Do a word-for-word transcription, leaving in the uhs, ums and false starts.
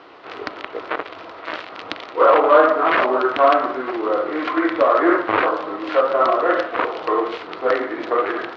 Well, right now we're trying to uh, increase our imports and cut down our exports, so the thing because